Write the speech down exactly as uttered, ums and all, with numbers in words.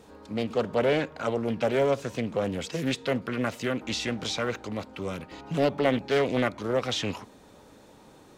Me incorporé a voluntariado hace cinco años. Te he visto en plena acción y siempre sabes cómo actuar. No me planteo una Cruz Roja sin